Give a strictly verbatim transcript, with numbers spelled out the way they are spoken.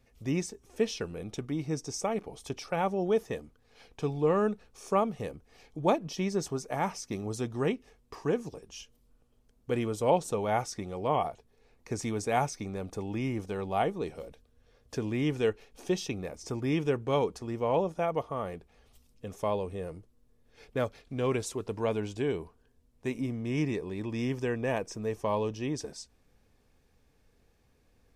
these fishermen to be his disciples, to travel with him, to learn from him. What Jesus was asking was a great privilege, but he was also asking a lot, because he was asking them to leave their livelihood, to leave their fishing nets, to leave their boat, to leave all of that behind and follow him. Now, notice what the brothers do. They immediately leave their nets and they follow Jesus.